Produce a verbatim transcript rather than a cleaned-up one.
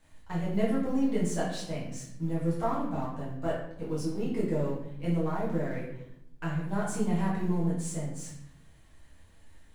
I had never believed in such things, never thought about them, but it was a week ago in the library. I have not seen a happy moment since.